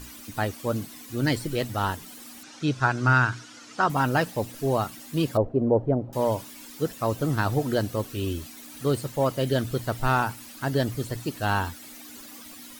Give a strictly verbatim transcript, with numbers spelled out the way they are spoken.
ไปคนอยู่ในสิบเอ็ดบาทที่ผ่านมาชาวบ้านหลายครอบครัวมีเขากินบ่เพียงพออึดเขาถึงหาหกเดือนต่อปีโดยเฉพาะในเดือนพฤษภาคมเดือนพฤศจิกา